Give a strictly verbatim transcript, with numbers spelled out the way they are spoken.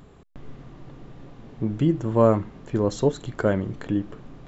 би два философский камень клип